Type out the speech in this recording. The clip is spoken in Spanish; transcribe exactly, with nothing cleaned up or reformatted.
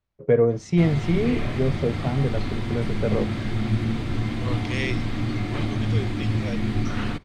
Pero en sí en sí, yo soy fan de las películas de terror. Ok, un poquito de Pink Floyd.